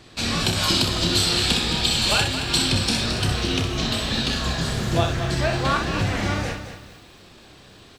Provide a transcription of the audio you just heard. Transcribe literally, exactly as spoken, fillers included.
What? What?